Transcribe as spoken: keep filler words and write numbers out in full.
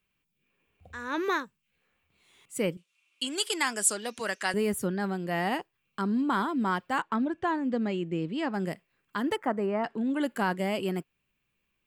ஆமா. சரி, இன்னைக்கு நாங்க சொல்ல போற கதைய சொன்னவங்க அம்மா மாதா அமிர்தானந்தமயி தேவி அவங்க. அந்த கதைய உங்களுக்காக எனக்கு